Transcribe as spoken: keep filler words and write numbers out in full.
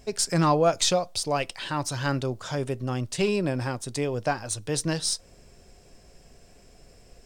In our workshops, like how to handle covid nineteen and how to deal with that as a business.